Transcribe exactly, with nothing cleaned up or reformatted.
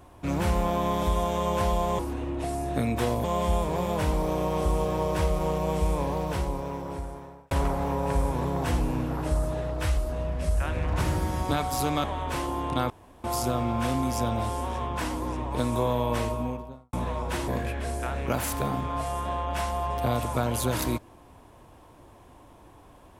No tengo. نبض من نبضم نمیزند انگار مردم رفتم در برزخی